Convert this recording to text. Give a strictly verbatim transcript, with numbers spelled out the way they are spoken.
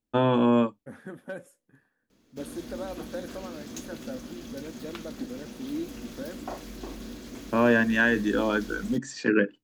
اه اه. بس بس انت بقى مختلف طبعا عن الكنيسه، انت في بنات جنبك وبنات فوقيك، فاهم. اه يعني عادي، اه، ميكس شغال.